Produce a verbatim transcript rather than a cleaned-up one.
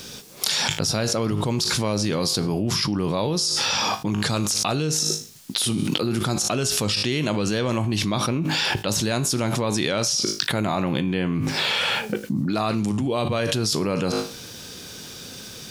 Das heißt aber, du kommst quasi aus der Berufsschule raus und kannst alles, zu, also du kannst alles verstehen, aber selber noch nicht machen. Das lernst du dann quasi erst, keine Ahnung, in dem Laden, wo du arbeitest oder das